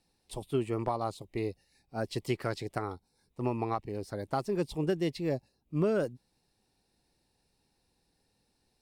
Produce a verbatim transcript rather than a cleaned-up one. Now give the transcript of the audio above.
促走全巴拉说别啊，集体课去当，那么忙啊，别有啥嘞？但这个冲突的这个没。